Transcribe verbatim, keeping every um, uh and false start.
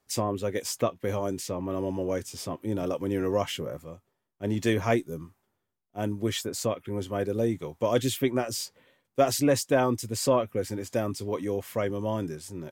times I get stuck behind someone, I'm on my way to something, you know, like when you're in a rush or whatever, and you do hate them and wish that cycling was made illegal. But I just think that's that's less down to the cyclist and it's down to what your frame of mind is, isn't it?